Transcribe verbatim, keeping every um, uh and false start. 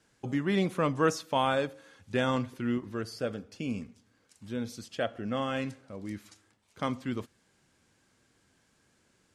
We'll be reading from verse five down through verse seventeen. Genesis chapter nine, uh, we've come through the